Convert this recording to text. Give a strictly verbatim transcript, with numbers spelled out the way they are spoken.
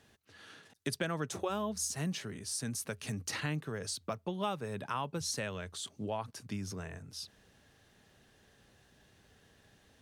It's been over twelve centuries since the cantankerous but beloved Alba Salix walked these lands.